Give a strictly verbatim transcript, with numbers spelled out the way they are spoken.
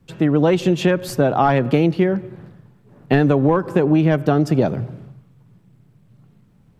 the relationships that I have gained here, and the work that we have done together.